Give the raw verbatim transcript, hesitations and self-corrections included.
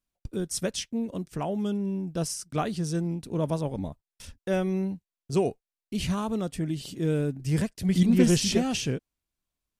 äh, Zwetschgen und Pflaumen das gleiche sind oder was auch immer. Ähm, so, ich habe natürlich äh, direkt mich in die Recherche